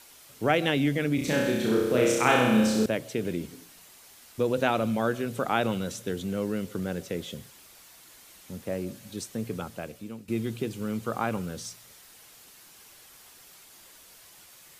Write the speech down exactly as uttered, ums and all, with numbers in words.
Right now, you're going to be tempted to replace idleness with activity. But without a margin for idleness, there's no room for meditation. Okay? Just think about that. If you don't give your kids room for idleness,